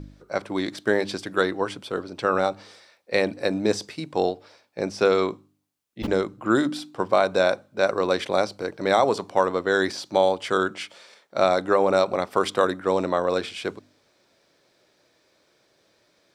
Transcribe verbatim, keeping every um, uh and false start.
after we experience just a great worship service and turn around and, and miss people. And so, you know, groups provide that that relational aspect. I mean, I was a part of a very small church uh, growing up when I first started growing in my relationship with